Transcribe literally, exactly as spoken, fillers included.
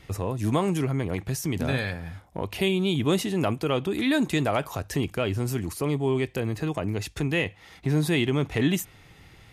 그래서 유망주를 한 명 영입했습니다. 네. 어, 케인이 이번 시즌 남더라도 일 년 뒤에 나갈 것 같으니까 이 선수를 육성해보겠다는 태도가 아닌가 싶은데 이 선수의 이름은 벨리스